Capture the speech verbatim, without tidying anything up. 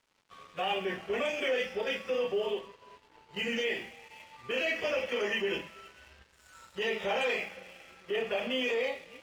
நாங்கள் பிணங்களை புதைத்தது போதும், இனிமேல் விதைப்பதற்கு வழிவிடும். என் கடலை, என் தண்ணீரே,